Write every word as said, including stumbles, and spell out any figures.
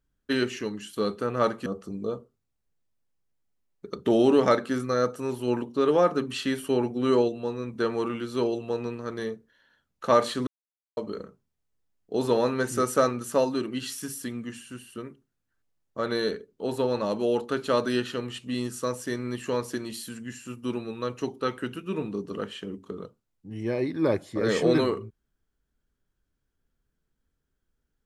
yaşıyormuş zaten herkes hayatında. Doğru, herkesin hayatının zorlukları var da bir şeyi sorguluyor olmanın, demoralize olmanın hani karşılığı abi. O zaman mesela sen de sallıyorum işsizsin, güçsüzsün. Hani o zaman abi orta çağda yaşamış bir insan senin şu an senin işsiz güçsüz durumundan çok daha kötü durumdadır aşağı yukarı. Ya illa ki ya Hani şimdi onu